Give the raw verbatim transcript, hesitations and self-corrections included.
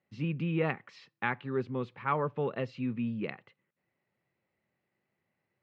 Z D X, Acura's most powerful S U V yet.